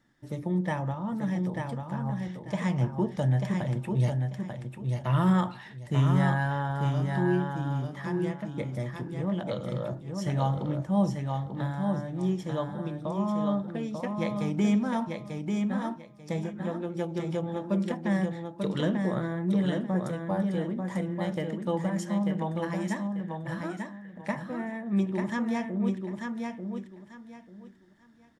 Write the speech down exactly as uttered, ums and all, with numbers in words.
cái phong trào đó nó hay tổ chức vào cái hai ngày cuối tuần là thứ bảy và chủ nhật là thứ bảy và chủ nhật đó. Thì thì tôi thì tham gia các giải chạy chủ yếu là ở Sài Gòn của mình thôi. Sài Gòn của mình thôi. Như Sài Gòn của mình có cái các giải chạy đêm á không? Giải chạy đêm á không? Chạy vòng vòng vòng vòng vòng vòng quanh các chỗ lớn của như là qua chạy qua chợ Bến Thành, chạy tới cầu Ba Son, chạy vòng lại đó, vòng lại đó. Các mình cũng tham gia cũng mình cũng tham gia cũng mình cũng tham gia cũng